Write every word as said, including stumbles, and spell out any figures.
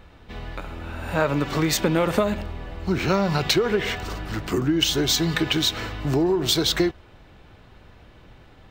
Haven't the police been notified? Oh ja, natürlich. The police, they think it is wolves escaped.